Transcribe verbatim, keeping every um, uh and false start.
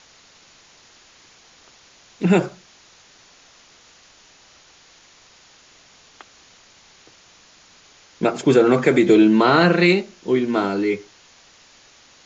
Ma scusa, non ho capito, il Marri o il Mali?